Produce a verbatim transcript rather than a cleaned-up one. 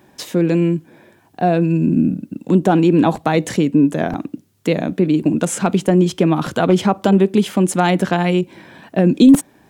füllen ähm, und dann eben auch beitreten der, der Bewegung. Das habe ich dann nicht gemacht. Aber ich habe dann wirklich von zwei, drei ähm, Ins-